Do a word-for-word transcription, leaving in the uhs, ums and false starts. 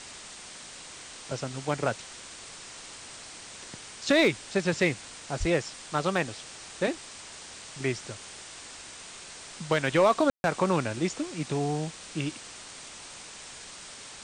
Pasando un buen rato. Sí, sí, sí, sí. Así es, más o menos. ¿Sí? Listo. Bueno, yo voy a comenzar con una, ¿listo? Y tú... Y...